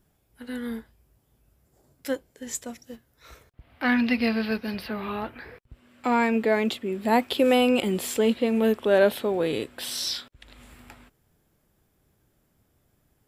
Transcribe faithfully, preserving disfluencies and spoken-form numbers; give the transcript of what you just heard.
I don't know. But this stuff there. I don't think I've ever been so hot. I'm going to be vacuuming and sleeping with glitter for weeks.